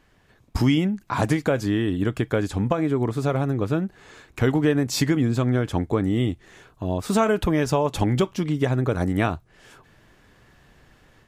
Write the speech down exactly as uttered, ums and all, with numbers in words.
부인, 아들까지 이렇게까지 전방위적으로 수사를 하는 것은 결국에는 지금 윤석열 정권이 어, 수사를 통해서 정적 죽이게 하는 것 아니냐.